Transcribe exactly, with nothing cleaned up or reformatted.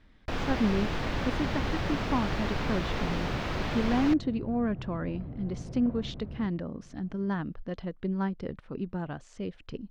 Suddenly, as if a happy thought had approached him, he ran to the oratory and extinguished the candles and the lamp that had been lighted for Ibarra's safety.